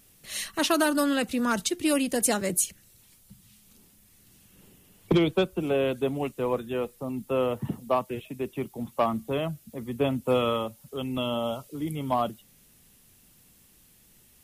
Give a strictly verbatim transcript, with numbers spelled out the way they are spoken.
Așadar, domnule primar, ce priorități aveți? Prioritățile de multe ori sunt date și de circumstanțe. Evident, în linii mari,